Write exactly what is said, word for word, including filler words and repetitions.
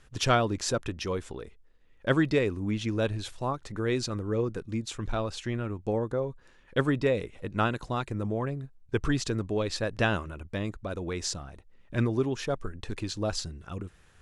The child accepted joyfully. Every day Luigi led his flock to graze on the road that leads from Palestrina to Borgo. Every day, at nine o'clock in the morning, the priest and the boy sat down on a bank by the wayside, and the little shepherd took his lesson out of